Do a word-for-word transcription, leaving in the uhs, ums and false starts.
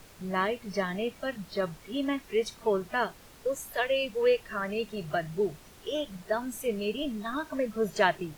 Light जाने पर जब भी मैं फ्रिज खोलता तो सड़े हुए खाने की बदबू एकदम से मेरी नाक में घुस जाती।